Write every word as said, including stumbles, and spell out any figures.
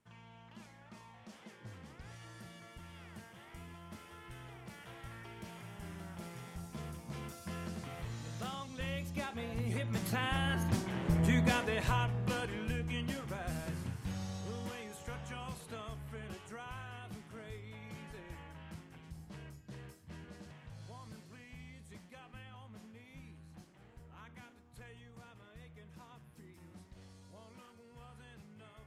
Long legs got me hypnotized. You got the hot bloody look in your eyes. The way you strut your stuff really drives me crazy. Woman, please, you got me on my knees. I got to tell you how my aching heart feels. One look wasn't enough